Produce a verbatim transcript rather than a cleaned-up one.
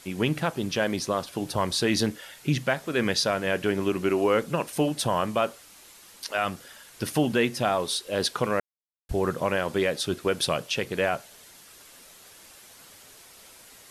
Wing Cup in Jamie's last full-time season. He's back with M S R now doing a little bit of work, not full-time, but um, the full details as Connor reported on our V eight Sleuth website. Check it out.